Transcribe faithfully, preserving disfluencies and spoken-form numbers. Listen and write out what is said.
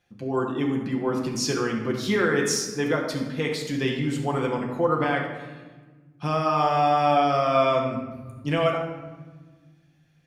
board, it would be worth considering. But here it's, they've got two picks. Do they use one of them on a quarterback? Um, you know what?